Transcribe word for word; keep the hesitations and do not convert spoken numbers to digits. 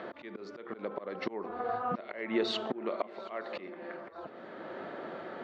کې د زده کړې لپاره جوړ د آیډیا سکول اف آرټ کې